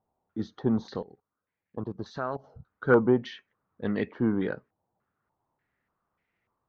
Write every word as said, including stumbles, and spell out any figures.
is Tunstall, and to the south Curbridge and Etruria.